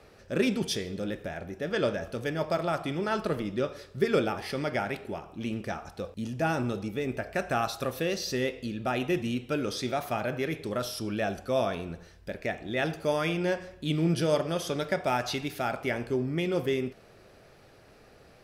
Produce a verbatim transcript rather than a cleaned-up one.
riducendo le perdite. Ve l'ho detto, ve ne ho parlato in un altro video, ve lo lascio magari qua linkato. Il danno diventa catastrofe se il buy the dip lo si va a fare addirittura sulle altcoin, perché le altcoin in un giorno sono capaci di farti anche un meno venti